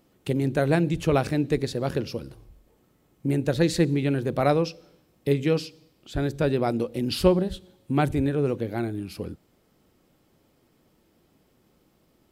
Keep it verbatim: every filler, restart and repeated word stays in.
que mientras le han dicho a la gente que se baje el sueldo, mientras hay seis millones de parados, ellos se han estado llevando en sobres más dinero de lo que ganan en sueldo.